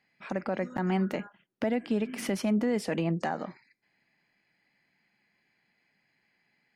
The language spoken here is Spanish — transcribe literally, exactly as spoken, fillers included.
trabajar correctamente, pero Kirk se siente desorientado.